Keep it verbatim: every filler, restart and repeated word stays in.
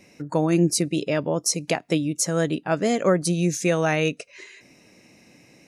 going to be able to get the utility of it? Or do you feel like